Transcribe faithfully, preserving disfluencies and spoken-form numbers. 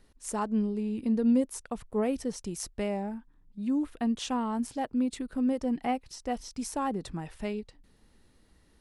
Suddenly, in the midst of greatest despair, youth and chance led me to commit an act that decided my fate.